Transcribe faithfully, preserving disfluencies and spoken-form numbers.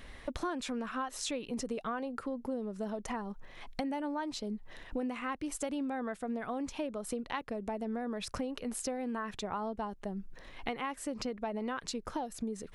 A plunge from the hot street into the awning cool gloom of the hotel, and then a luncheon, when the happy steady murmur from their own table seemed echoed by the murmur's clink and stir and laughter all about them, and accented by the not-too-close music